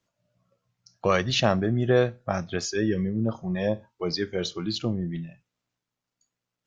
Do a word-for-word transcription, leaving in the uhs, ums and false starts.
قائدی شنبه میره مدرسه یا میمونه خونه بازی پرسپولیس رو میبینه؟